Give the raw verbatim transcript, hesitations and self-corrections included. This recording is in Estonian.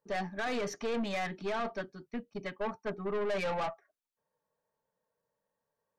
raieskeemi järgi jaotatud tükkide kohta turule jõuab.